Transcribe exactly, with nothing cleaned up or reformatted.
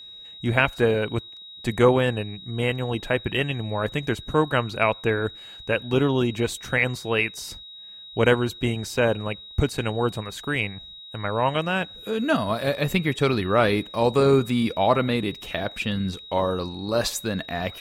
you have to with to go in and manually type it in anymore. I think there's programs out there that literally just translates whatever's being said and like puts it in words on the screen. Am I wrong on that? Uh, no, I, I think you're totally right. Although the automated captions are less than accurate